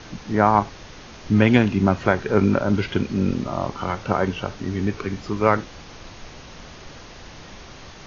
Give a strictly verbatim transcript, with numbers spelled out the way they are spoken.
ja, Mängeln, die man vielleicht in, in bestimmten äh, Charaktereigenschaften irgendwie mitbringt, zu sagen,